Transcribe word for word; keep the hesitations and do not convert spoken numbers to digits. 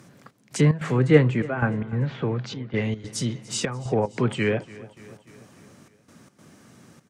今福建举办民俗祭典以祭，香火不绝。